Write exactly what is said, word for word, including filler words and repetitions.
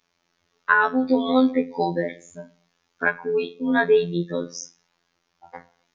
Ha avuto molte covers, fra cui una dei Beatles.